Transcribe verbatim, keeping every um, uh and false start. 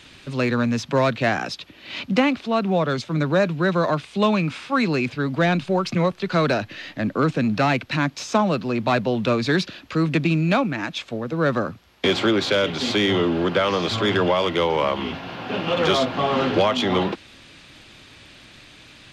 Later in this broadcast. Dank floodwaters from the Red River are flowing freely through Grand Forks, North Dakota. An earthen dike packed solidly by bulldozers proved to be no match for the river. It's really sad to see. We were down on the street here a while ago, um, just watching the